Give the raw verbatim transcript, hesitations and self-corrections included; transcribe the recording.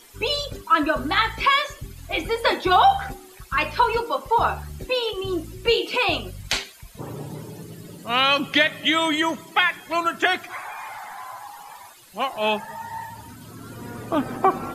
B on your math test? Is this a joke? I told you before, B means beating. I'll get you, you fat lunatic! Uh-oh.